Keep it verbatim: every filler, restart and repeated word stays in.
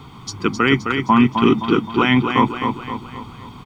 The brake onto the plank of